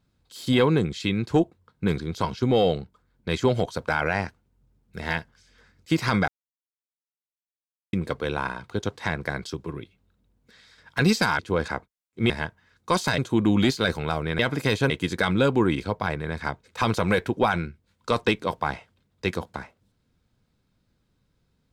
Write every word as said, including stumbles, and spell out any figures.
เคี้ยวหนึ่งชิ้นทุก หนึ่งถึงสอง ชั่วโมงในช่วงหกสัปดาห์แรกนะฮะที่ทำแบบกินกับเวลาเพื่อทดแทนการสูบบุหรี่อันที่สามช่วยครับมีนะฮะก็ใส่ to do list อะไรของเราเนี่ยแอปพลิเคชันกิจกรรมเลิกบุหรี่เข้าไปเนี่ยนะครับทำสำเร็จทุกวันก็ติ๊กออกไปติ๊กออกไป